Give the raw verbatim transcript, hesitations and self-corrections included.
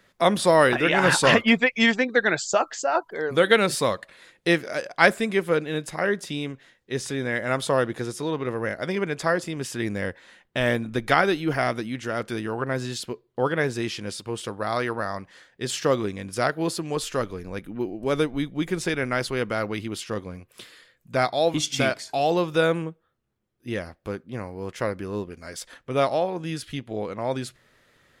I'm sorry, they're yeah, gonna suck. You think you think they're gonna suck, suck, or they're gonna suck? If I think if an, an entire team is sitting there, and I'm sorry because it's a little bit of a rant. I think if an entire team is sitting there, and the guy that you have that you drafted that your organization organization is supposed to rally around is struggling, and Zach Wilson was struggling. Like w- whether we, we can say it in a nice way, a bad way, he was struggling. That all He's that cheeks. all of them, yeah. But you know we'll try to be a little bit nice. But that all of these people and all these